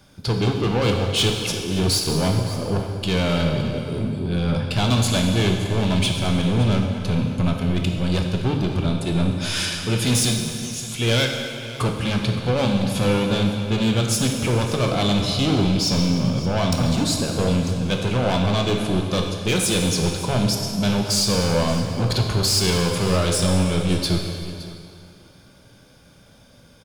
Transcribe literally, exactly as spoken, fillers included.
Tobbe Hooper var ju hot shit just då, och eh, Canon slängde ju på honom tjugofem miljoner till, på den här filmen, vilket var en jättebudget på den tiden. Och det finns ju flera kopplingar till Bond, för den, den är ju väldigt snyggt plåtad av Alan Hume som var en Bond-veteran. Han hade ju fotat dels Jedins återkomst, men också Octopussy och For Eyes Only, YouTube.